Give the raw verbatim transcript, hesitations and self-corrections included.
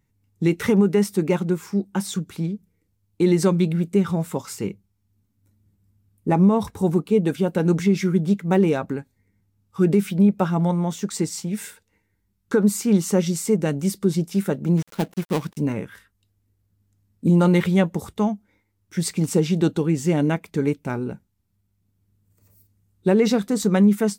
les très modestes garde-fous assouplis et les ambiguïtés renforcées. La mort provoquée devient un objet juridique malléable, redéfini par amendements successifs, comme s'il s'agissait d'un dispositif administratif ordinaire. Il n'en est rien pourtant, puisqu'il s'agit d'autoriser un acte létal. La légèreté se manifeste